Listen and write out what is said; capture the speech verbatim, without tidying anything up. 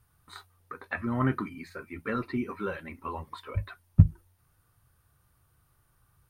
But everyone agrees that the ability of learning belongs to it.